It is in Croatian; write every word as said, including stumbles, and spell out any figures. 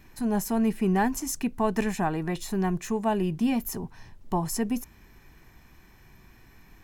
Su nas oni financijski podržali, već su nam čuvali i djecu, posebice